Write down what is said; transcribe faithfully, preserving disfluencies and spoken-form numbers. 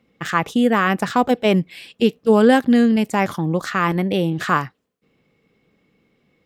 นะคะที่ร้านจะเข้าไปเป็นอีกตัวเลือกนึงในใจของลูกค้านั่นเองค่ะ